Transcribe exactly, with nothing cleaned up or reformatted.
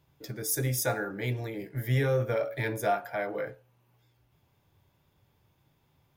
to the city center mainly via the Anzac Highway.